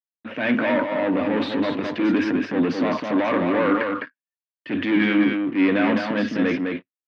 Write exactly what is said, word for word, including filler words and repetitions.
thank all, all the hosts who helped us do this and pull this off. It's a lot of work to do the announcements and make, make